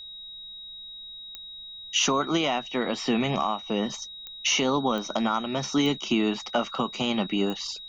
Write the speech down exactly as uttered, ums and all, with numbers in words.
Shortly after assuming office, Schill was anonymously accused of cocaine abuse.